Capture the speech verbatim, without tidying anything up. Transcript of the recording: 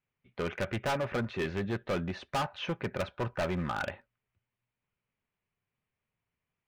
Il capitano francese gettò il dispaccio che trasportava in mare.